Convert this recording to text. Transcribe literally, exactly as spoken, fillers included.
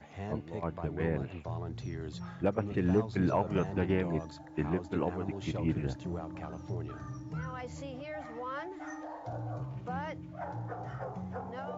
handpicked by well-meant volunteers لا from بس the اللب thousands of الابيض ده abandoned جامد dogs اللب housed in الابيض animal الكبير shelters ده throughout California. Now I see here's one, but no.